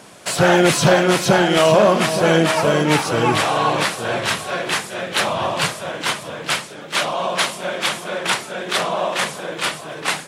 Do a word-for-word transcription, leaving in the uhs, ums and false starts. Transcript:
Sing it, sing it, sing on, sing, sing it, sing on, sing, sing, sing on, sing, sing, sing on, sing, sing, sing on, sing, sing.